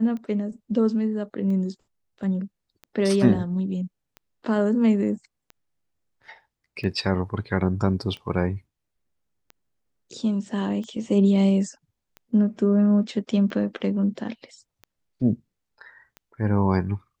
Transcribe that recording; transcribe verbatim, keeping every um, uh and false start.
apenas dos meses aprendiendo español, pero ella Sí, hablaba muy bien. Para dos meses, qué charro porque habrán tantos por ahí. quién sabe qué sería eso. No tuve mucho tiempo de preguntarles. Mm, Pero bueno.